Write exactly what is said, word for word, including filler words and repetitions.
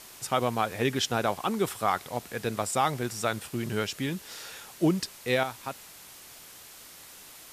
halber mal Helge Schneider auch angefragt, ob er denn was sagen will zu seinen frühen Hörspielen. Und er hat